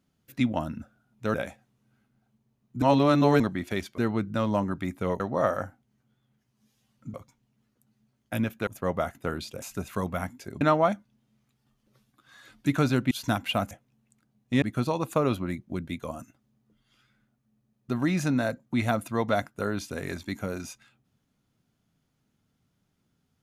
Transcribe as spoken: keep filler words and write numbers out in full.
fifty-one, their day. Although no longer be Facebook, there would no longer be though there were. And if they're Throwback Thursday, it's the throwback to. You know why? Because there'd be snapshots. Yeah, because all the photos would be, would be gone. The reason that we have Throwback Thursday is because